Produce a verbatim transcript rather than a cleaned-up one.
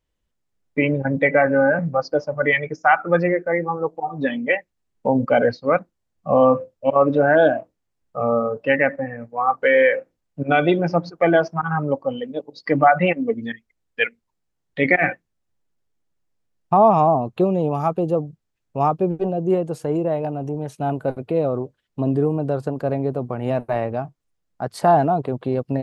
तीन घंटे का जो है बस का सफर, यानी कि सात बजे के करीब हम लोग पहुंच जाएंगे ओमकारेश्वर। और और जो है अ, क्या कहते हैं वहाँ पे नदी में सबसे पहले स्नान हम लोग कर लेंगे, उसके बाद ही हम लोग जाएंगे फिर। ठीक है। हाँ हाँ, क्यों नहीं, वहां पे जब वहां पे भी नदी है तो सही रहेगा, नदी में स्नान करके और मंदिरों में दर्शन करेंगे तो बढ़िया रहेगा। अच्छा है ना, क्योंकि अपने